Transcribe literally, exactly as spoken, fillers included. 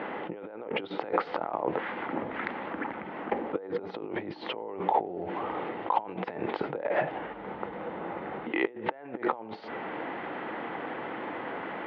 you know, they're not just textile. There's a sort of historical content there. It then becomes